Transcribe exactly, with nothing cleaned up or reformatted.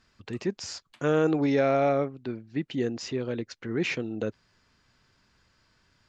rotate it. And we have the V P N C R L expiration that